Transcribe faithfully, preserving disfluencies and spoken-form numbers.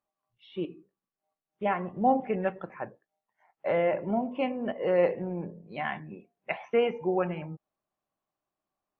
شيء، يعني ممكن نفقد حدا، ممكن يعني إحساس جوانا يموت.